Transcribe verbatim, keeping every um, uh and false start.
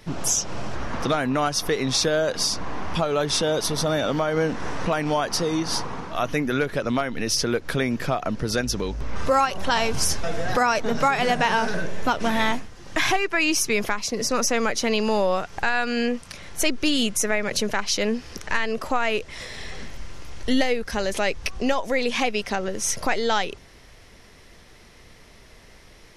I don't know, nice fitting shirts, polo shirts or something at the moment, plain white tees. I think the look at the moment is to look clean cut and presentable. Bright clothes. Bright. The brighter the better. Like my hair. Hobo used to be in fashion, it's not so much anymore. Um, I'd say beads are very much in fashion, and quite low colours, like not really heavy colours, quite light.